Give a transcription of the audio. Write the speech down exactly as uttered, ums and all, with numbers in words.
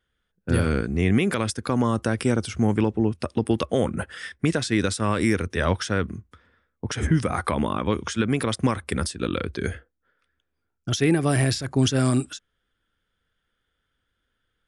Öö, niin minkälaista kamaa tämä kierrätysmuovi lopulta, lopulta on? Mitä siitä saa irti ja onko se, onko se hyvää kamaa? Onko sille, minkälaiset markkinat sille löytyy? No siinä vaiheessa, kun se on